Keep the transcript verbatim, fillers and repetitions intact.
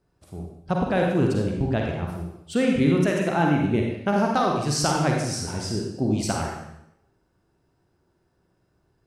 付，他不该负的责你不该给他负。所以，比如说在这个案例里面，那他到底是伤害致死还是故意杀人？